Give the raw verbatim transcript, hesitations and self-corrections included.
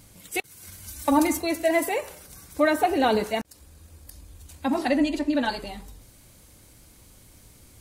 अब हम इसको इस तरह से थोड़ा सा हिला लेते हैं। अब हम हरे धनिया की चटनी बना लेते हैं।